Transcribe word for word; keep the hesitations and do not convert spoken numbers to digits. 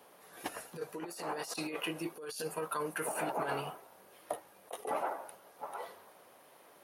The police investigated the person for counterfeit money.